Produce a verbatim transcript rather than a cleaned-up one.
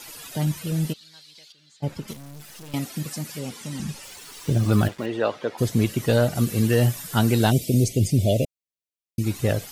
Da empfehlen wir immer wieder gegenseitig Klienten bzw. Klientinnen. Genau, weil manchmal ist ja auch der Kosmetiker am Ende angelangt und muss dann zum Haare umgekehrt.